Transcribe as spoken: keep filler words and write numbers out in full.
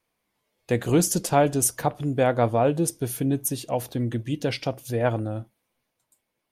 Der größte Teil des Cappenberger Waldes befindet sich auf dem Gebiet der Stadt Werne.